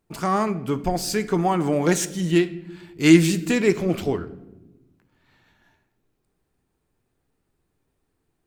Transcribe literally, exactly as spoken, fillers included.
en train de penser comment elles vont resquiller et éviter les contrôles.